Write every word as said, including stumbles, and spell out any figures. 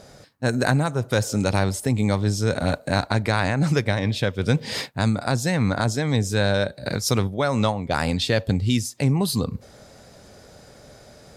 Uh, another person that I was thinking of is uh, a, a guy, another guy in Shepparton, um, Azim. Azim is a, a sort of well-known guy in Shepparton. He's a Muslim.